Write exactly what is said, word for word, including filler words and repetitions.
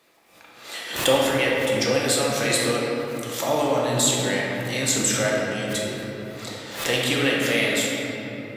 Don't forget to join us on Facebook, follow on Instagram, and subscribe to YouTube. Thank you in advance